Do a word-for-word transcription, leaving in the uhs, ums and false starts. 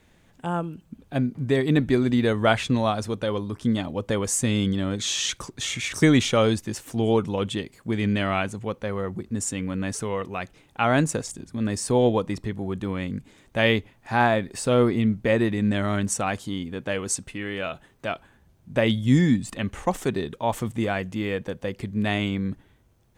Um, and their inability to rationalize what they were looking at, what they were seeing, you know, it sh- sh- clearly shows this flawed logic within their eyes of what they were witnessing when they saw, like, our ancestors, when they saw what these people were doing. They had so embedded in their own psyche that they were superior, that they used and profited off of the idea that they could name